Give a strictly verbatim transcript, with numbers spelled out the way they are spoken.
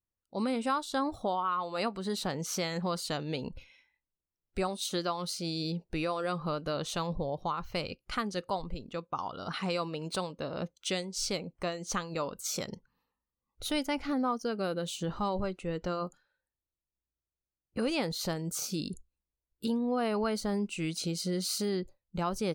我们也需要生活啊，我们又不是神仙或神明，不用吃东西，不用任何的生活花费，看着贡品就饱了，还有民众的捐献跟香油钱。所以在看到这个的时候会觉得有一点生气，因为卫生局其实是了解